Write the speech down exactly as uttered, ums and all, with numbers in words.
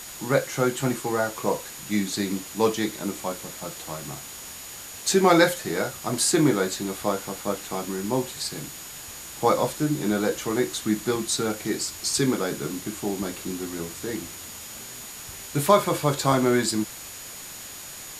retro twenty-four hour clock using logic and a five five five timer. To my left here, I'm simulating a five five five timer in Multisim. Quite often in electronics we build circuits, simulate them before making the real thing. The five five five timer is